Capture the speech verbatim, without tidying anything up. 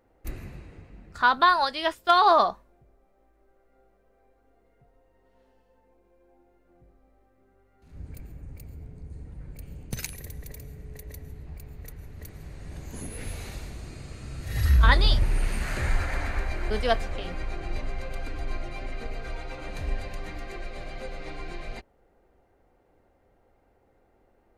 가방 어디 갔어? 아니! 요지 같은 게임.